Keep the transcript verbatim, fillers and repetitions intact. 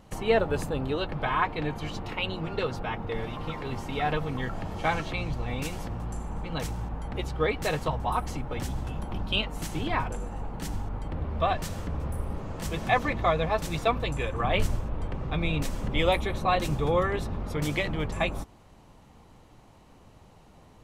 See out of this thing. You look back and it's, there's tiny windows back there that you can't really see out of when you're trying to change lanes. I mean, like, it's great that it's all boxy, but you, you can't see out of it. But with every car, there has to be something good, right? I mean, the electric sliding doors, so when you get into a tight